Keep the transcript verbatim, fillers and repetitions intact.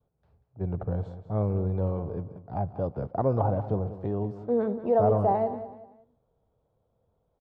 been depressed. I don't really know if I felt that. I don't know how that feeling feels. Mm-hmm. You don't so get sad?